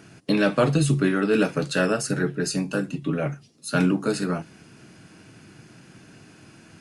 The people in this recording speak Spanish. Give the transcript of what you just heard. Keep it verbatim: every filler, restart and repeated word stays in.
En la parte superior de la fachada se representa al titular, San Lucas se va.